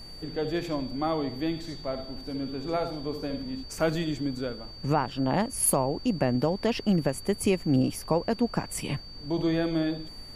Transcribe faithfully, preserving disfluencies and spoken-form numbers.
Kilkadziesiąt małych, większych parków, chcemy też las udostępnić. Sadziliśmy drzewa. Ważne są i będą też inwestycje w miejską edukację. Budujemy